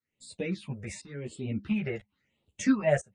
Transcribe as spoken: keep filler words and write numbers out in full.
space would be seriously impeded. two s